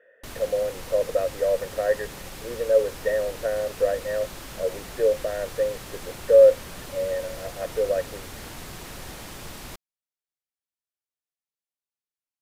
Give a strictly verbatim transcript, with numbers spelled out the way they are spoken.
come on, you talk about the Auburn Tigers. Even though it's down times right now, uh, we still find things to discuss, and uh, I feel like we